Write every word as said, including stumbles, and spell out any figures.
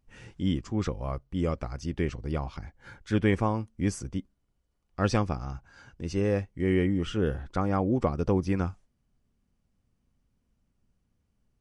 一出手啊，必要打击对手的要害，置对方于死地。而相反啊，那些跃跃欲试、张牙舞爪的斗鸡呢，